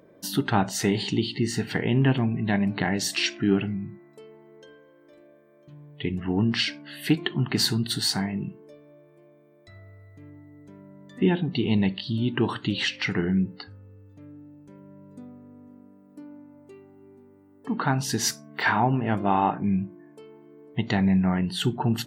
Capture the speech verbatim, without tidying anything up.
dass du tatsächlich diese Veränderung in deinem Geist spüren. Den Wunsch, fit und gesund zu sein, während die Energie durch dich strömt. Du kannst es kaum erwarten, mit deiner neuen Zukunft